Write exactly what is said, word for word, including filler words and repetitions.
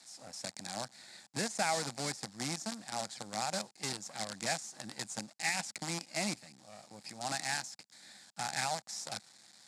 uh, second hour. This hour, the voice of reason, Alex Herrado, is our guest, and it's an Ask Me Anything. Uh, if you want to ask uh, Alex uh,